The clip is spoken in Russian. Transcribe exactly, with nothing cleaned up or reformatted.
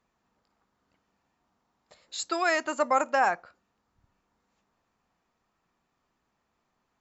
что это за бардак